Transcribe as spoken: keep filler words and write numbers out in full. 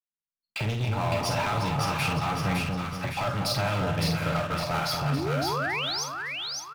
Canadian Hall is a housing option offering apartment-style living for upper-class residents.